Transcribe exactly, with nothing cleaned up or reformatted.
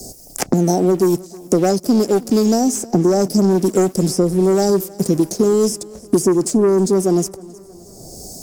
And that will be the welcome opening mass, and the icon will be open. So if you arrive, it will be closed. You see the two angels, and as